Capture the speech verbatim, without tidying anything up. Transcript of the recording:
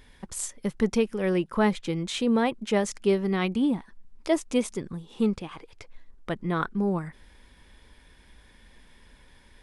If particularly questioned, she might just give an idea, just distantly hint at it, but not more.